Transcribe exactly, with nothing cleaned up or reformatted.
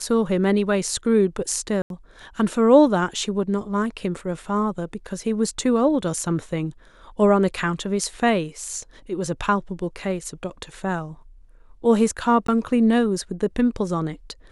saw him anyway screwed but still, and for all that she would not like him for a father because he was too old or something, or on account of his face, it was a palpable case of Doctor Fell, or his carbuncly nose with the pimples on it,